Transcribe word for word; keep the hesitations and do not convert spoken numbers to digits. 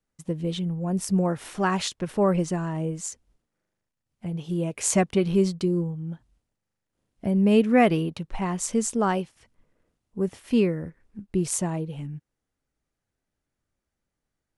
The vision once more flashed before his eyes, and he accepted his doom, and made ready to pass his life with fear beside him.